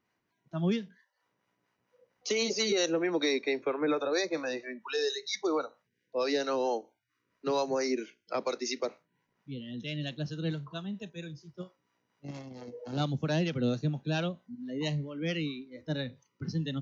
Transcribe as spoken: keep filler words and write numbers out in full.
¿Estamos bien? Sí, sí, es lo mismo que, que informé la otra vez, que me desvinculé del equipo y bueno, todavía no, no vamos a ir a participar. Bien, en el T N la clase tres lógicamente, pero insisto, eh, hablábamos fuera de aire, pero dejemos claro, la idea es volver y estar presente en